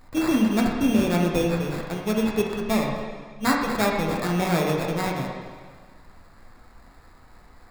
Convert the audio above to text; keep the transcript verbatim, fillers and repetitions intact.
Decisions must be made on the basis of what is good for both, not the selfish or moral way survival.